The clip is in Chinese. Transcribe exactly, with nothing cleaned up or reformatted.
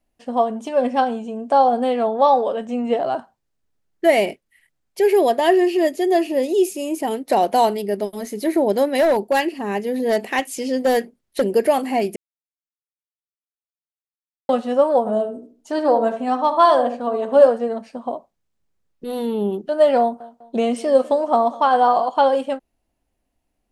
时候，你基本上已经到了那种忘我的境界了。对，就是我当时是真的是一心想找到那个东西，就是我都没有观察，就是它其实的整个状态已经。我觉得我们就是我们平常画画的时候也会有这种时候，嗯。就那种连续的疯狂画到画到一天。